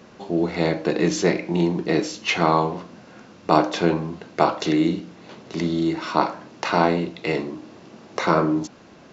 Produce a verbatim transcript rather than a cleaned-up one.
who have the exact name as Charles Burton Buckley, Lee Hak Tai and Tham